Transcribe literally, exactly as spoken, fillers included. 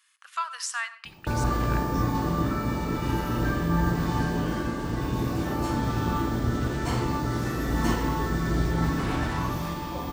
The father sighed deeply sometimes.